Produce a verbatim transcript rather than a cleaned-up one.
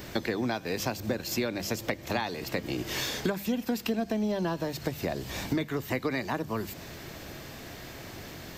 que una de esas versiones espectrales de mí. Lo cierto es que no tenía nada especial. Me crucé con el árbol